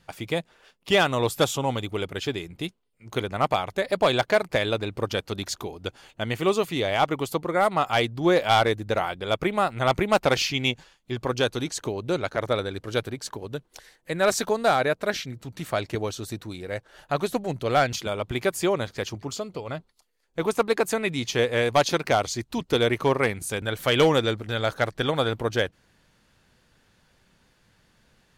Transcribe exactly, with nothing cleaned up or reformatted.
grafiche che hanno lo stesso nome di quelle precedenti, quelle da una parte, e poi la cartella del progetto di Xcode. La mia filosofia è: apri questo programma, hai due aree di drag. La prima, nella prima trascini il progetto di Xcode, la cartella del progetto di Xcode, e nella seconda area trascini tutti i file che vuoi sostituire. A questo punto lanci l'applicazione, schiacci un pulsantone, e questa applicazione dice eh, va a cercarsi tutte le ricorrenze nel filone del, nella cartellona del progetto